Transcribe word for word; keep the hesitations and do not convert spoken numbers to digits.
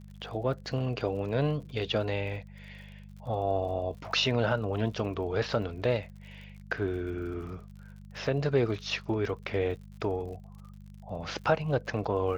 저 같은 경우는 예전에 어, 복싱을 한 오 년 정도 했었는데 그 샌드백을 치고 이렇게 또 어, 스파링 같은 걸